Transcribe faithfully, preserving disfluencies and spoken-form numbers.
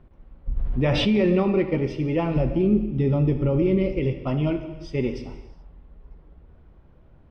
De allí el nombre que recibirá en latín, de donde proviene el español cereza.